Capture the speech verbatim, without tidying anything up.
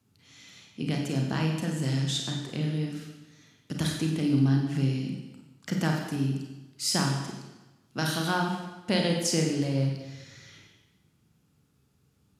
הגעתי הביתה, זה היה שעת ערב, פתחתי את היומן וכתבתי, שרתי, ואחריו פרץ של